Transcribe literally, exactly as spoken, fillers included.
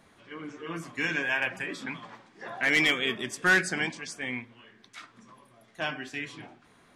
It was it was good at adaptation. I mean, it, it, it spurred some interesting conversation.